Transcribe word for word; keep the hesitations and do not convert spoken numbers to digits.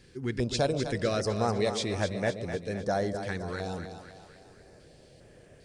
We'd been chatting with the guys online. We actually hadn't met them, but then Dave came around